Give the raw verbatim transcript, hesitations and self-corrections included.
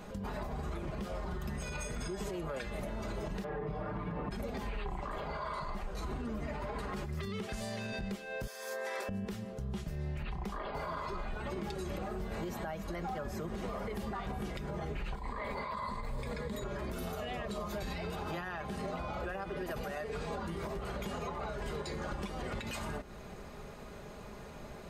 Good savor. This nice lentil soup. This nice. Yeah, you're happy with the bread.